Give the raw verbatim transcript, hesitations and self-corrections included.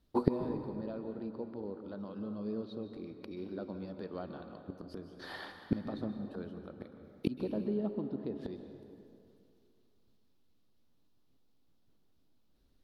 búsqueda de comer algo rico por la no- lo novedoso que, que es la comida peruana, ¿no? Entonces, me pasa mucho eso también. ¿Y qué tal te llevas con tu jefe?